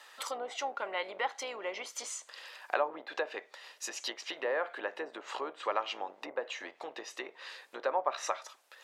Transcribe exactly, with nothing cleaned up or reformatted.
D'autres notions comme la liberté ou la justice. Alors oui, tout à fait. C'est ce qui explique d'ailleurs que la thèse de Freud soit largement débattue et contestée, notamment par Sartre.